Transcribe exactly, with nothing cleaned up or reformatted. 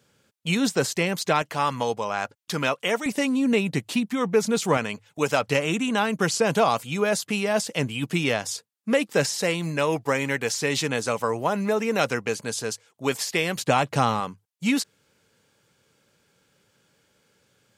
Use the Stamps dot com mobile app to mail everything you need to keep your business running with up to eighty-nine percent off U S P S and U P S. Make the same no-brainer decision as over one million other businesses with Stamps dot com. Use